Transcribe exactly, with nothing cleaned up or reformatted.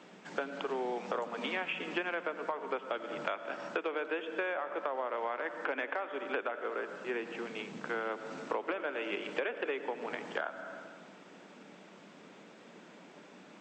pentru România și, în genere, pentru pactul de stabilitate. Se dovedește a câta oară oare că necazurile, dacă vreți, regiunii, că problemele ei, interesele ei comune chiar,